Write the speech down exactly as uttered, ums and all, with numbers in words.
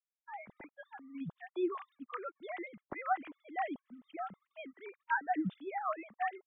Administrativo, psicología, les prevalece la distinción entre analogía o letal.